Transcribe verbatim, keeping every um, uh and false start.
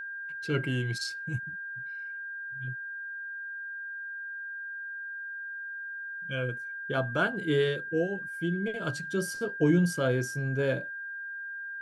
Çok iyiymiş. Evet. Ya ben e, o filmi açıkçası oyun sayesinde